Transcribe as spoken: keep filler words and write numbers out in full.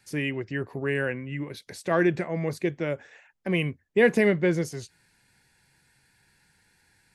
see with your career, and you started to almost get the, I mean, the entertainment business is